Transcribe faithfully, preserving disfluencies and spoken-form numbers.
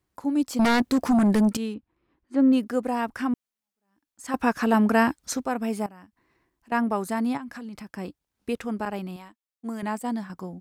खौ मिथिना दुखु मोनदों दि जोंनि गोब्राब खामानि साफा खालामग्रा सुपारभाइजारआ रांबावजानि आंखालनि थाखाय बेथन बारायनाया मोना जानो हागौ।